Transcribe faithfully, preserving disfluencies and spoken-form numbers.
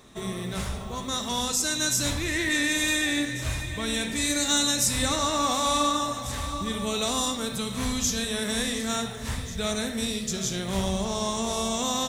با محاسن سفید با یه پیر سیاه، پیر غلام تو گوشه هیئت داره میچشه.